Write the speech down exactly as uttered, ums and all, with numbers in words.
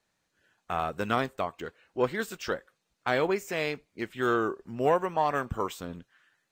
Uh, the Ninth Doctor. Well, here's the trick. I always say if you're more of a modern person,